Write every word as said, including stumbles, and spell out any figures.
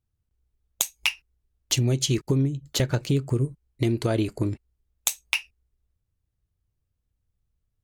Kimwe ky'ikumi ky'akakiikuru n'emitwaro ikumi.